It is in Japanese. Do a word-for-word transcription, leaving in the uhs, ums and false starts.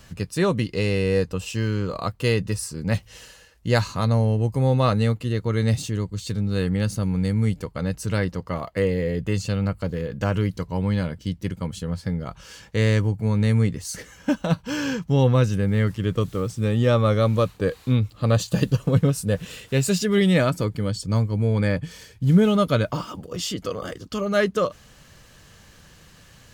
月曜日、えーと、週明けですね。いや、あのー、僕もまあ寝起きでこれね、収録してるので、皆さんも眠いとかね、辛いとか、えー、電車の中でだるいとか思いながら聞いてるかもしれませんが、えー、僕も眠いです。もうマジで寝起きで撮ってますね。いや、まあ頑張って、うん、話したいと思いますね。いや、久しぶりにね、朝起きました。なんかもうね、夢の中で、あー、ボイシー撮らないと、撮らないと、